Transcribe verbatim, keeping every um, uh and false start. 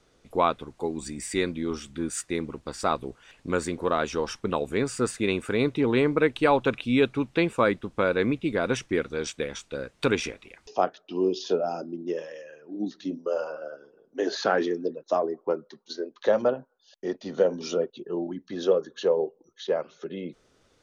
quatro com os incêndios de setembro passado, mas encoraja os penalvenses a seguir em frente e lembra que a autarquia tudo tem feito para mitigar as perdas desta tragédia. De facto, será a minha última mensagem de Natal enquanto Presidente de Câmara. E tivemos aqui o episódio que já, que já referi,